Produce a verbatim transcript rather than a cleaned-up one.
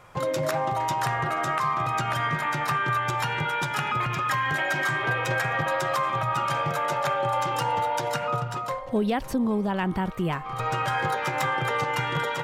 Oiartzungo Udalan tartia.